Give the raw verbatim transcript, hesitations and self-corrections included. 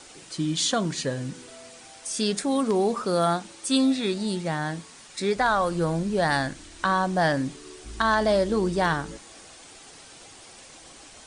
即圣神。起初如何，今日亦然，直到永远。阿们。阿肋路亚。